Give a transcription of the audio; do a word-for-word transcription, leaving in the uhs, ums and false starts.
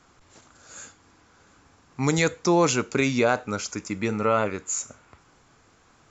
мне тоже приятно что тебе нравится